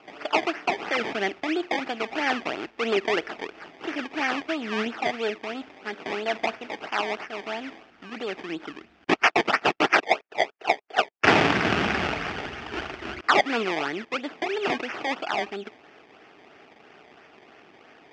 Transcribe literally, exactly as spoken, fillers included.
Auch respectful for them indefensible parenting would make the codes. So the parenting really hold their voice and telling their possible power children, you do what you need to do. Out number one, with the fundamental social element